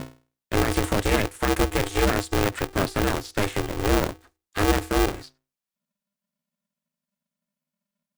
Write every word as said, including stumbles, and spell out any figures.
In nineteen forty-eight, Franco gives U S military personnel stationed in Europe and their families